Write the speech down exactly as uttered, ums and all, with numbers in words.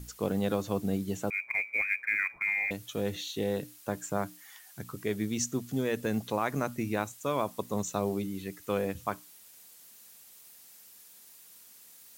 skôr nerozhodne, ide sa čo ešte, tak sa ako keby vystupňuje ten tlak na tých jazdcov a potom sa uvidí, že kto je fakt